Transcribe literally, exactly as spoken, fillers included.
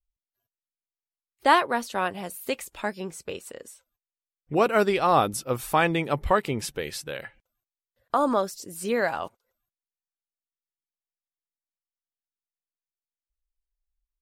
That restaurant has six parking spaces. What are the odds of finding a parking space there? Almost zero.